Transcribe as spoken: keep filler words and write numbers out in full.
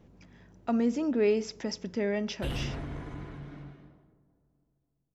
Amazing Grace Presbyterian Church